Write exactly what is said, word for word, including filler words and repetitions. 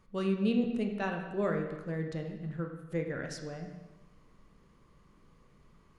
Well, you needn't think that of Glory, declared Jenny in her vigorous way.